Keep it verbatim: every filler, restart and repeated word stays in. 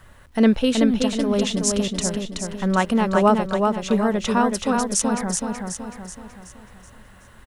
An impatient ejaculation escaped her, and like an echo of it, she heard a child's voice beside her.